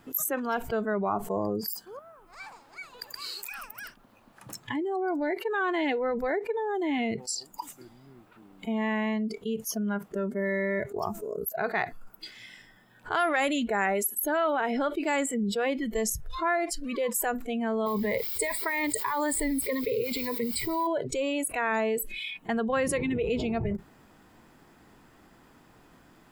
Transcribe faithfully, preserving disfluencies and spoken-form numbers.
some leftover waffles. I know, we're working on it. We're working on it. And eat some leftover waffles. Okay. Alrighty, guys. So I hope you guys enjoyed this part. We did something a little bit different. Allison's going to be aging up in two days, guys. And the boys are going to be aging up in